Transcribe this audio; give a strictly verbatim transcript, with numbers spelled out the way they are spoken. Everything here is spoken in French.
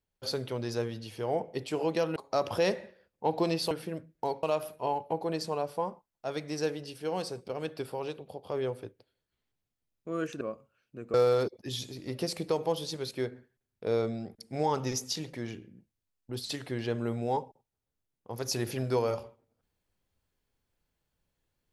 personnes qui ont des avis différents et tu regardes le- après en connaissant le film, en, en la- en- en connaissant la fin avec des avis différents et ça te permet de te forger ton propre avis en fait. Ouais, je suis d'accord. Je suis d'accord. Euh, j- et qu'est-ce que tu en penses aussi? Parce que euh, moi, un des styles que je- le style que j'aime le moins, en fait, c'est les films d'horreur.